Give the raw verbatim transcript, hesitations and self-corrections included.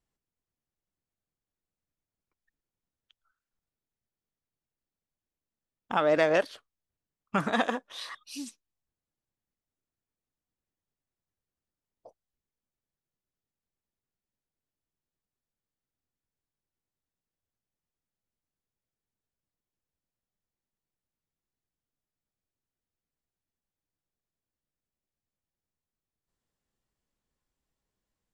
A ver, a ver.